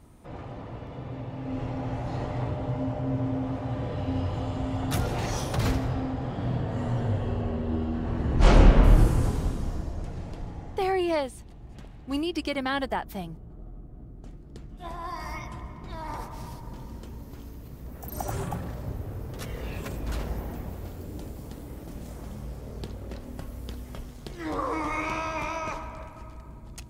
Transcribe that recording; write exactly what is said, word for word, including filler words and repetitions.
There he is. We need to get him out of that thing.